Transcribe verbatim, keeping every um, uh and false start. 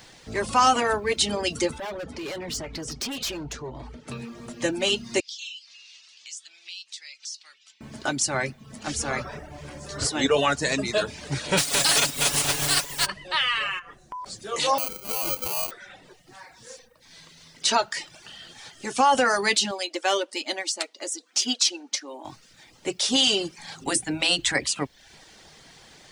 Your father originally developed the Intersect as a teaching tool. The mate, the key is the matrix for... I'm sorry. I'm sorry. Just you don't want it to end either. Still going. Chuck, your father originally developed the Intersect as a teaching tool. The key was the matrix for...